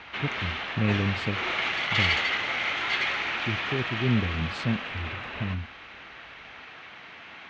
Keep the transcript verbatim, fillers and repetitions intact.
Merlin said, "There, you've caught a window in the sanctuary of pain."